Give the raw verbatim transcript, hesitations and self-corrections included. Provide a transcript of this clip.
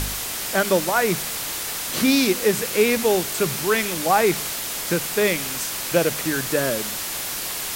and the life. He is able to bring life to things that appear dead.